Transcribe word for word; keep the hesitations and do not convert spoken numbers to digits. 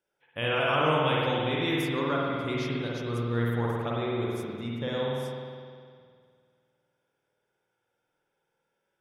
And I I don't know, Michael, maybe it's your reputation that she wasn't very forthcoming with some details?